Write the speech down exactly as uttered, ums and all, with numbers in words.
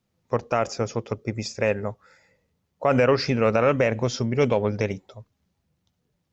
portarselo sotto il pipistrello, quando era uscito dall'albergo subito dopo il delitto.